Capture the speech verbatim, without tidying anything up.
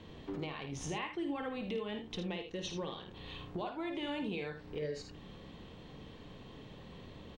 Now, exactly what are we doing to make this run? What we're doing here is